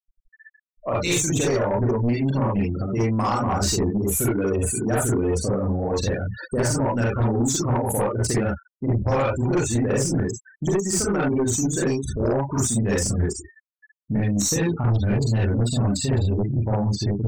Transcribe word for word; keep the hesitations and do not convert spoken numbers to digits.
Og det synes jeg, jeg oplever mindre og mindre. Det er meget, meget sjældent. Jeg føler, jeg, jeg føler efter nogle år til her. Det er som om, når jeg kommer ud, så kommer folk og tænker, du kan sige hvad som helst. Lidt ligesom man ville synes, at ens bror kunne sige hvad som helst. Men selv Anders Hansen er jo nødt til at håndtere sig i forhold til